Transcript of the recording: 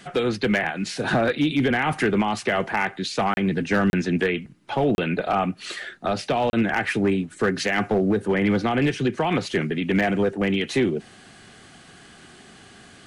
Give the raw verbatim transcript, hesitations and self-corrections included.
those demands, uh, e- even after the Moscow Pact is signed and the Germans invade Poland. Um, uh, Stalin actually, for example, Lithuania was not initially promised to him, but he demanded Lithuania too.